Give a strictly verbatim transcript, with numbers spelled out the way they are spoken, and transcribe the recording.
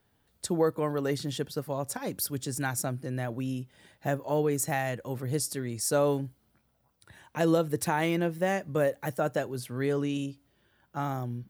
to work on relationships of all types, which is not something that we have always had over history. So I love the tie-in of that, but I thought that was really um,